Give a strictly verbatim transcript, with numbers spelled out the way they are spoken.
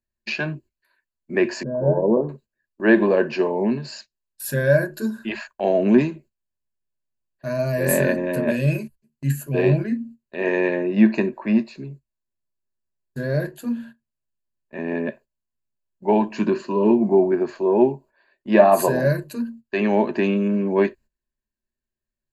Mexicola, Regular Jones, certo. If Only, Ah, essa é, também. If daí, Only, é, You Can Quit Me, certo. é, Go to the Flow, Go with the Flow e Avalon. Certo. Tem, o- tem oito.